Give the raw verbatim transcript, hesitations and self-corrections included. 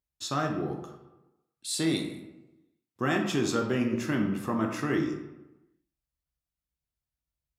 Sidewalk. C. Branches are being trimmed from a tree.